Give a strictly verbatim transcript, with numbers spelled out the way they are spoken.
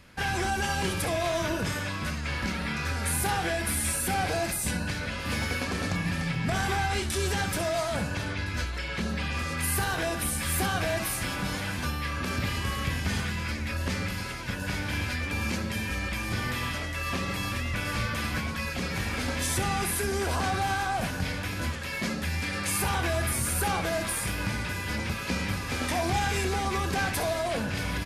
差別差別